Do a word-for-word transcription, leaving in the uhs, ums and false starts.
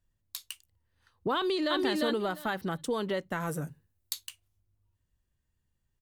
one million times one over five na two hundred thousand.